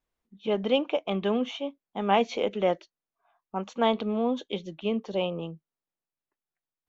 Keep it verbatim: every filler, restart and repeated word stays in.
Hja drinke en dûnsje en meitsje it let, want sneintemoarns is der gjin training.